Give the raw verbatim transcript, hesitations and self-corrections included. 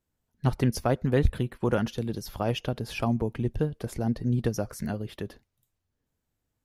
Nach dem Zweiten Weltkrieg wurde anstelle des Freistaates Schaumburg-Lippe das Land Niedersachsen errichtet.